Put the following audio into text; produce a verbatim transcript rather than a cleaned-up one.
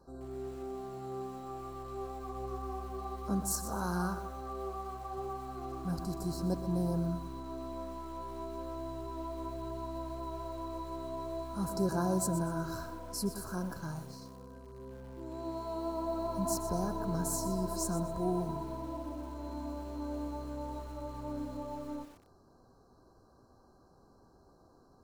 Und zwar möchte ich dich mitnehmen auf die Reise nach Südfrankreich, ins Bergmassiv Saint-Baume.